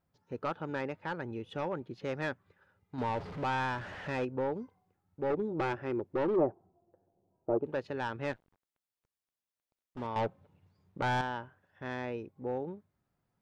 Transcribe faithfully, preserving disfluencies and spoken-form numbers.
Thì code hôm nay nó khá là nhiều số anh chị xem ha. một ba hai bốn, bốn ba hai một bốn luôn. Rồi chúng ta sẽ làm ha. một ba hai bốn,